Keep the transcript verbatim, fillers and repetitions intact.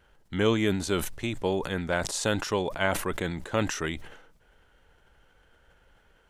millions of people in that Central African country